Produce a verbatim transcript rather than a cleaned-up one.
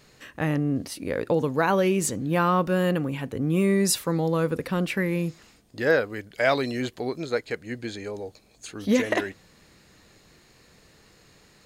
and you know, all the rallies in Yarbin, and we had the news from all over the country. Yeah, we had hourly news bulletins that kept you busy all through yeah. January.